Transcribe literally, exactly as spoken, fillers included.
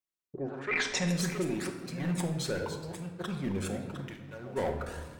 All the fixed tenants believe that the uniform servicemen are a uniform can do no wrong.